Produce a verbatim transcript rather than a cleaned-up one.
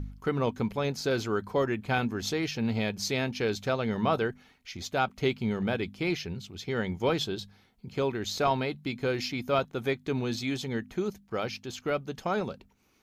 Criminal complaint says a recorded conversation had Sanchez telling her mother she stopped taking her medications, was hearing voices, and killed her cellmate because she thought the victim was using her toothbrush to scrub the toilet.